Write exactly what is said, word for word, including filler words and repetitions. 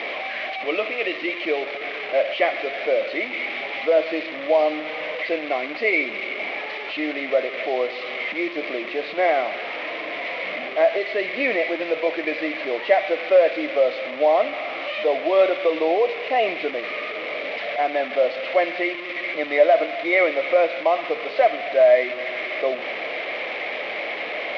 We're looking at Ezekiel uh, chapter thirty, verses one to nineteen. Julie read it for us beautifully just now. Uh, it's a unit within the book of Ezekiel. Chapter thirty, verse one, the word of the Lord came to me. And then verse twenty, in the eleventh year, in the first month of the seventh day, the